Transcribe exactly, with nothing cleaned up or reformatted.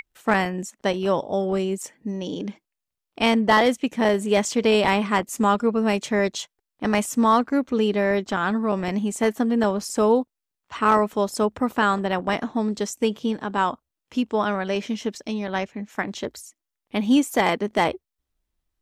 friends that you'll always need. And that is because yesterday I had small group with my church, and my small group leader, John Roman, he said something that was so powerful, so profound, that I went home just thinking about people and relationships in your life and friendships. And he said that